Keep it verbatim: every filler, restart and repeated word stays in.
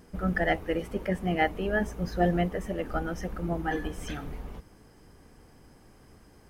Con características negativas usualmente se le conoce como maldición.